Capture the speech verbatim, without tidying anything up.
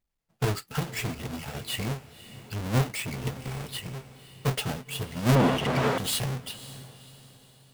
Both patrilinearity and matrilinearity are types of linear descent.